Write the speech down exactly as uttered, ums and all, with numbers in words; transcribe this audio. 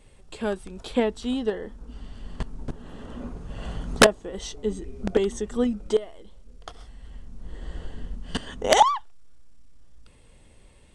couldn't catch either. That fish is basically dead.